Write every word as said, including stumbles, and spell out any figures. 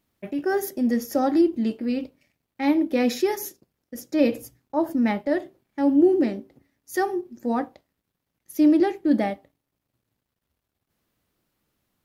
particles in the solid, liquid and gaseous states of matter have movement somewhat similar to that.